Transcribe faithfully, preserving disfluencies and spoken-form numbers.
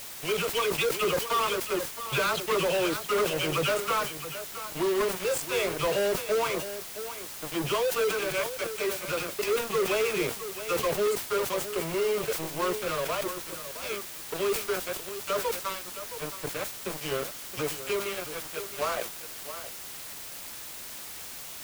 We just want to get to the promise that that's where the Holy Spirit will be, but that's not, we're missing the whole point. If we don't live in an expectation that it is the waiting, that the Holy Spirit wants to move and work in our life, the Holy Spirit has several times in connection here, the Simeon and his wife.